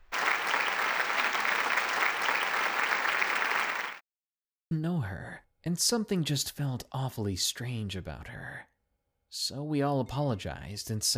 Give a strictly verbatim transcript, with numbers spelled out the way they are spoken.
Know her, and something just felt awfully strange about her. So we all apologized and said